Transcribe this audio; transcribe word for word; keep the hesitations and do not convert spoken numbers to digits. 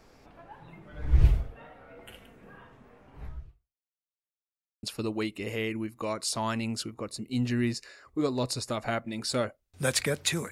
For the week ahead, we've got signings, we've got some injuries, we've got lots of stuff happening. So let's get to it.